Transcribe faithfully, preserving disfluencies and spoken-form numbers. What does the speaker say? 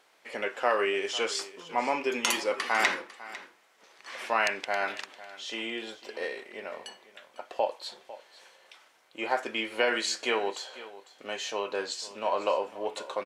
making a curry. It's just my mum didn't use a pan, a frying pan. She used a, you know, a pot. You have to be very skilled to make sure there's not a lot of water content.